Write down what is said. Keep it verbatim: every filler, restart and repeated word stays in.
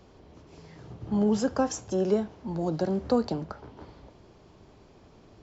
музыка в стиле модерн токинг